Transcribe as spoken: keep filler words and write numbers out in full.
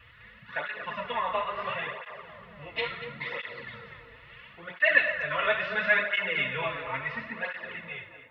فصلتهم على بعض صحيح ممكن وبالتالي لو انا بدرس مثلا ان ايه اللي هو عندي سيستم بدرس ان ايه